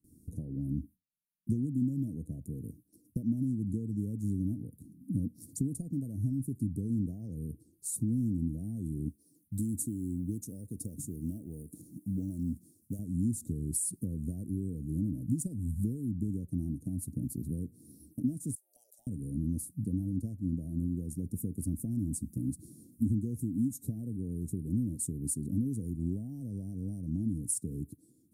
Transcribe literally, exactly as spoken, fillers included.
Call one. There would be no network operator. That money would go to the edges of the network, right? So we're talking about a one hundred fifty billion dollars swing in value due to which architecture of network won that use case of that era of the internet. These have very big economic consequences, right? And that's just one category. I mean, that's, I'm not even talking about, I know you guys like to focus on financing things. You can go through each category of sort of internet services, and there's a lot, a lot, a lot of money at stake